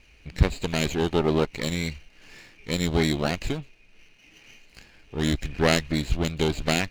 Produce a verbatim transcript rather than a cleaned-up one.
and customize your logo to look any any way you want to. Or you can drag these windows back